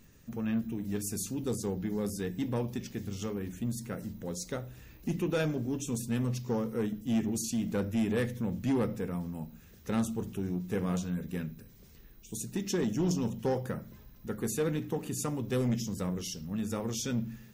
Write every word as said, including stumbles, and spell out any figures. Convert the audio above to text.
komponentu, jer se svuda zaobilaze i Baltičke države, i Finska, i Poljska, i to daje mogućnost Nemačkoj i Rusiji da direktno, bilateralno transportuju te važne energente. Što se tiče južnog toka, dakle, Severni tok je samo delimično završen. On je završen